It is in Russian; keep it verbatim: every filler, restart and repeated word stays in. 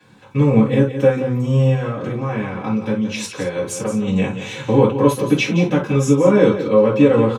Ну, это не прямая анатомическое сравнение. Вот, просто почему так называют? Э, во-первых